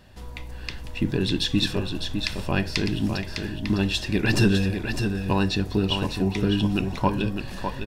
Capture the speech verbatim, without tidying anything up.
A few bit of skis for skis for five thousand. Managed to get rid of the get rid of the Valencia players Valencia for four thousand, and caught them.